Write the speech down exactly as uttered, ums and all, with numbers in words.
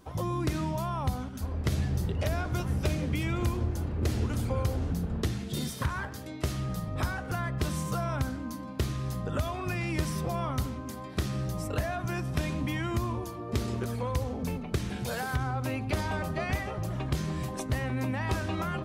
Who you are, everything beautiful. She's hot, hot like the sun, the loneliest one. Still everything beautiful. But I'll be goddamn, standing at my